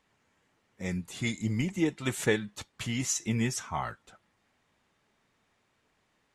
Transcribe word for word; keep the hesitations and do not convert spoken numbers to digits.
And he immediately felt peace in his heart.